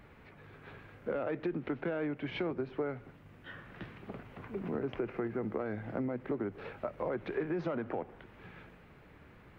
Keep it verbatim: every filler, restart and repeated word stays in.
Uh, I didn't prepare you to show this. Where, where is that, for example? I, I might look at it. Uh, oh, it. It is not important.